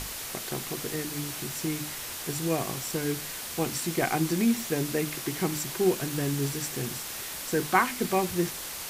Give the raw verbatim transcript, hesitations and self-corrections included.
But I'll pop it in and you can see as well. So once you get underneath them, they become support and then resistance. So back above this